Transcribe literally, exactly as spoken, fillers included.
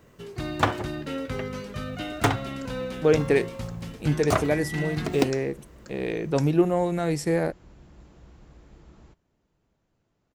Bueno, Inter Interestelar es muy... Eh, eh, dos mil uno, una odisea